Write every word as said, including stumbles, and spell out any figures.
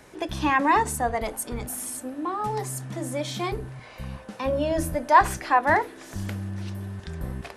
the camera so that it's in its smallest position and use the dust cover